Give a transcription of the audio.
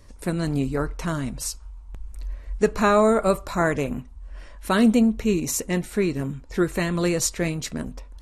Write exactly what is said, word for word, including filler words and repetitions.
from the New York Times. The Power of Parting: Finding Peace and Freedom Through Family Estrangement